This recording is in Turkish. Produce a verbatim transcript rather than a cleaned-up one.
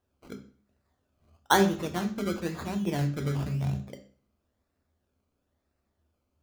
Aynı dönem çalışan bir arkadaşım vardı.